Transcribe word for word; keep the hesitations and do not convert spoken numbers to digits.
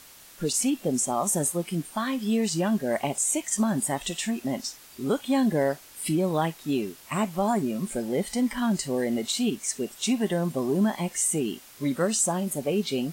perceived themselves as looking five years younger at six months after treatment. Look younger, feel like you. Add volume for lift and contour in the cheeks with Juvederm Voluma X C. Reverse signs of aging